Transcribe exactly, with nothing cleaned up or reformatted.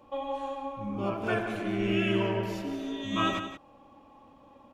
Ma perché io, ma